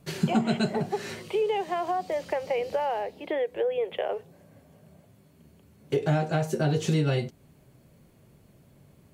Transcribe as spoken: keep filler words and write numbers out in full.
Yeah. Do you know how hard those campaigns are? You did a brilliant job. It, I, I, I literally, like,